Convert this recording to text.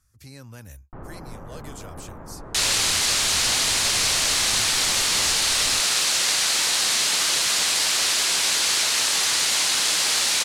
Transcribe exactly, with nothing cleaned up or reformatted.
European linen, premium luggage options.